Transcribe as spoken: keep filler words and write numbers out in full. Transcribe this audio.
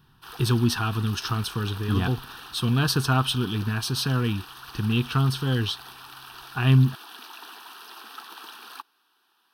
is always having those transfers available. Yeah. So unless it's absolutely necessary to make transfers, I'm